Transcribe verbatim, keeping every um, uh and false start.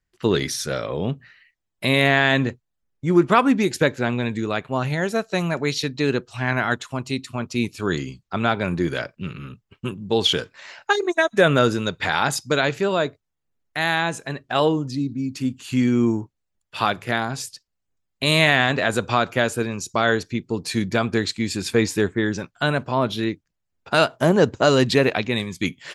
rightfully so. And you would probably be expected, I'm going to do like, well, here's a thing that we should do to plan our twenty twenty-three. I'm not going to do that. Mm-mm. Bullshit. I mean, I've done those in the past, but I feel like as an L G B T Q podcast and as a podcast that inspires people to dump their excuses, face their fears, and unapologetic, uh, unapologetic, I can't even speak,